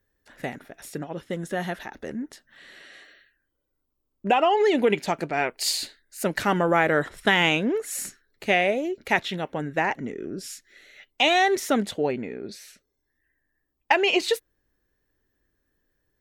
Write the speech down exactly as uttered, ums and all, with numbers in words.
FanFest and all the things that have happened. Not only am I going to talk about some Kamen Rider things, okay, catching up on that news, and some toy news. I mean, it's just